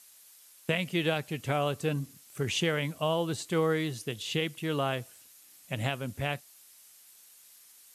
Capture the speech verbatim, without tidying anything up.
Thank you, Doctor Tarleton, for sharing all the stories that shaped your life and have impacted